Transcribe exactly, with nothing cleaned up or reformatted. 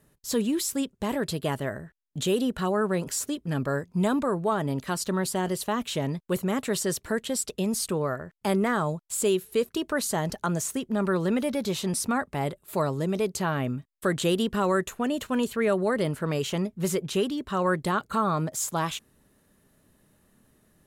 so you sleep better together. J D Power ranks Sleep Number number one in customer satisfaction with mattresses purchased in-store. And now, save fifty percent on the Sleep Number Limited Edition Smart Bed for a limited time. For J D Power twenty twenty-three award information, visit j d power dot com slash